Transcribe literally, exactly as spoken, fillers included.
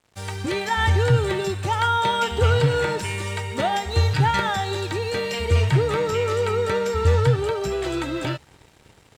Bila dulu kau tulus menyintai diriku,